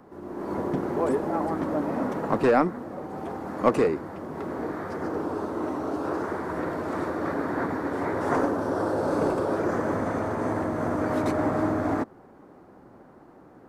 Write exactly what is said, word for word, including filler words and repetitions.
Boy, isn't that one funny? Okay, I'm... Okay.